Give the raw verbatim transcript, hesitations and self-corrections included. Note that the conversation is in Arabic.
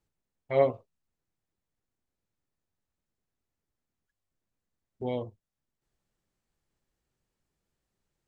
اه. واو.